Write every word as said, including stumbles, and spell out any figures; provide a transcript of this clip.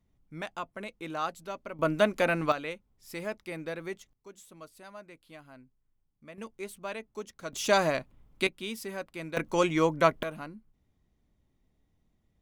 ਮੈਂ ਆਪਣੇ ਇਲਾਜ ਦਾ ਪ੍ਰਬੰਧਨ ਕਰਨ ਵਾਲੇ ਸਿਹਤ ਕੇਂਦਰ ਵਿੱਚ ਕੁੱਝ ਸਮੱਸਿਆਵਾਂ ਦੇਖੀਆਂ ਹਨ। ਮੈਨੂੰ ਇਸ ਬਾਰੇ ਕੁੱਝ ਖਦਸ਼ਾ ਹੈ ਕਿ ਕੀ ਸਿਹਤ ਕੇਂਦਰ ਕੋਲ ਯੋਗ ਡਾਕਟਰ ਹਨ।